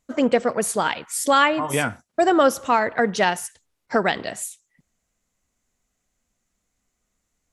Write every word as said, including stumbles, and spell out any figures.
something different with slides. Slides, oh, yeah. for the most part, are just horrendous.